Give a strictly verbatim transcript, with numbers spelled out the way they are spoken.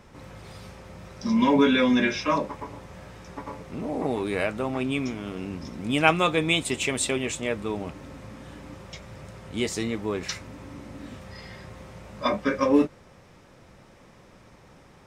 Много ли он решал? Ну, я думаю, не, не намного меньше, чем сегодняшняя Дума. Если не больше. А, а вот